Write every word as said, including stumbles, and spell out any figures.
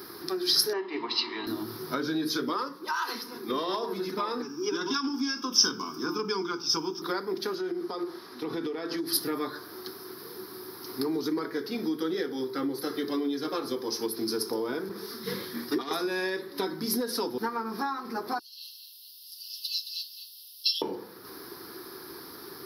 Pan wszyscy lepiej właściwie, no. Ale że nie trzeba? No, widzi pan? Jak ja mówię, to trzeba. Ja zrobię ją gratisowo, tylko ja bym chciał, żeby mi pan trochę doradził w sprawach, no może marketingu to nie, bo tam ostatnio panu nie za bardzo poszło z tym zespołem, ale tak biznesowo. Namalowałam dla pana.